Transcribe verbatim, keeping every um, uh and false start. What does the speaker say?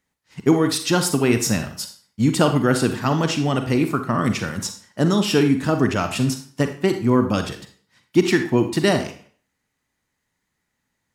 It works just the way it sounds. You tell Progressive how much you want to pay for car insurance, and they'll show you coverage options that fit your budget. Get your quote today.